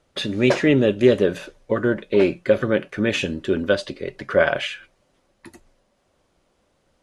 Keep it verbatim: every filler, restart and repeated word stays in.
Dmitry Medvedev ordered a government commission to investigate the crash.